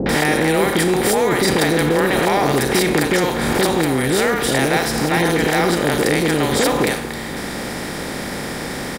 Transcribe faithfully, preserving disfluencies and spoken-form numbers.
And, you know, to move forward, since I've been burning all of the team control token reserves, and that's nine hundred thousand of the Agent of Sophia.